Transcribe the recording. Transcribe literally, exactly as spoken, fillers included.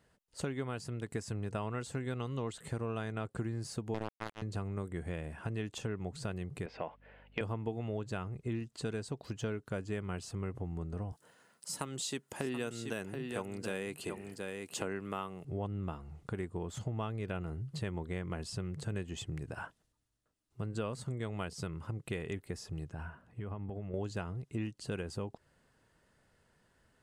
설교 말씀 듣겠습니다. 오늘 설교는 노스캐롤라이나 그린스보로 장로교회 한일철 목사님께서 요한복음 오 장 일 절에서 구 절까지의 말씀을 본문으로 삼십팔 년 된 병자의 길, 절망, 원망, 그리고 소망이라는 제목의 말씀 전해주십니다. 먼저 성경 말씀 함께 읽겠습니다. 요한복음 오 장 일 절에서